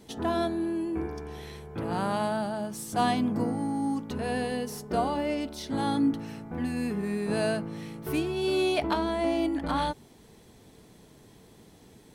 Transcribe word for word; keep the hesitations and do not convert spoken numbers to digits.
stand, dass ein gutes Deutschland blühe wie ein